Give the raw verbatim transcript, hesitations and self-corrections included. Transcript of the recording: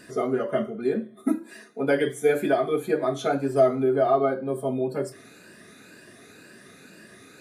Das haben wir auch kein Problem. Und da gibt es sehr viele andere Firmen anscheinend, die sagen, nö, wir arbeiten nur von montags.